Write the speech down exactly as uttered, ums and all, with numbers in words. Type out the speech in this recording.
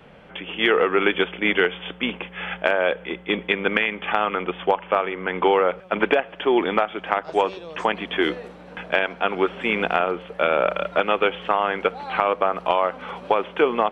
To hear a religious leader speak uh, in, in the main town in the Swat Valley, Mangora, and the death toll in that attack was twenty-two. Um, and was seen as uh, another sign that the Taliban are, while still not